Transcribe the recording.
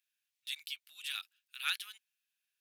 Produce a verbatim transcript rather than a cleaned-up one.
जिनकी पूजा राजवंश